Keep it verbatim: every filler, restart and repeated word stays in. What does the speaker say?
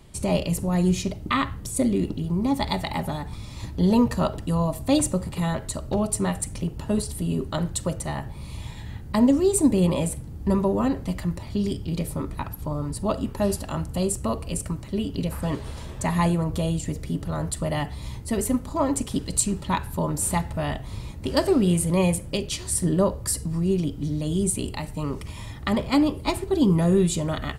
Today is why you should absolutely never, ever, ever link up your Facebook account to automatically post for you on Twitter. And the reason being is, number one, they're completely different platforms. What you post on Facebook is completely different to how you engage with people on Twitter. So it's important to keep the two platforms separate. The other reason is it just looks really lazy, I think. And, and it, everybody knows you're not